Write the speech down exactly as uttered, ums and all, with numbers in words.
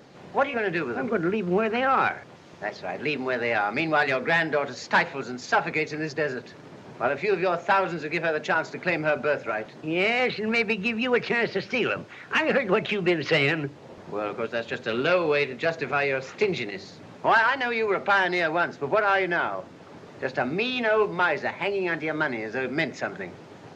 What are you going to do with them? I'm going to leave them where they are. That's right, leave them where they are. Meanwhile, your granddaughter stifles and suffocates in this desert. While a few of your thousands will give her the chance to claim her birthright. Yes, and maybe give you a chance to steal them. I heard what you've been saying. Well, of course, that's just a low way to justify your stinginess. Why, I know you were a pioneer once, but what are you now? Just a mean old miser hanging onto your money as though it meant something.